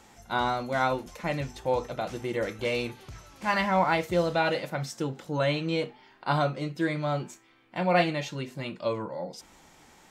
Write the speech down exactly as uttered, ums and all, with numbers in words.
um, where I'll kind of talk about the video again, kind of how I feel about it if I'm still playing it um, in three months, and what I initially think overall.